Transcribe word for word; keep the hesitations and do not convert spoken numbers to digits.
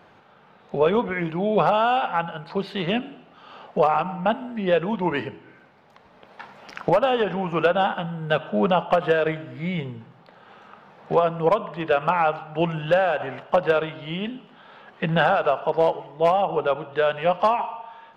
ويبعدوها عن أنفسهم وعمن يلوذ بهم. ولا يجوز لنا أن نكون قدريين وأن نردد مع الضلال القدريين إن هذا قضاء الله ولا بد أن يقع